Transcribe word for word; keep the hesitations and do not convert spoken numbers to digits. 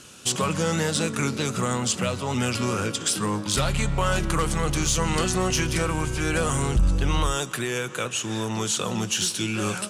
Сколько незакрытых ран спрятал между этих строк. Закипает кровь, но ты со мной, значит я рву вперед. Ты моя крия, капсула, мой самый чистый лед.